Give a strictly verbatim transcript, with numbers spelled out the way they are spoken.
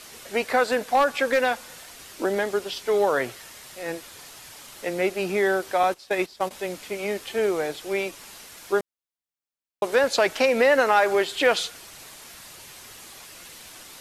Because in part you're going to remember the story. And, and maybe hear God say something to you too as we remember events. I came in and I was just